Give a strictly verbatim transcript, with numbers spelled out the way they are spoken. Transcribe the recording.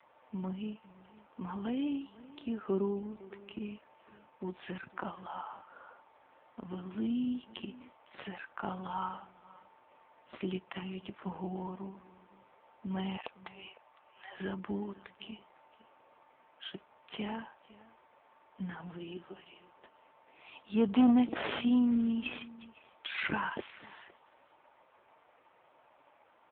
Ми маленькі грудки у дзеркалах, великі дзеркала злітають вгору, мертві незабудки, життя на виворіт. Єдина цінність – час.